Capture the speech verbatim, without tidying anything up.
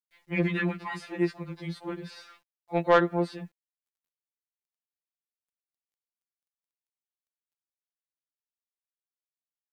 Minha vida é muito mais feliz quando eu tenho escolhas. Concordo com você.